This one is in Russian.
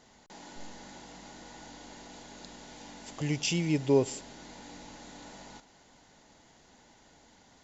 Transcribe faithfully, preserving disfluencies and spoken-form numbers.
включи видос